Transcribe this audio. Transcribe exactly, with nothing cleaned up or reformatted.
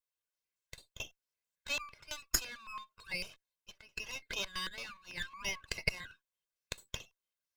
Piny tye tye ma opye i digiri pyera aryo wiye angwen keken.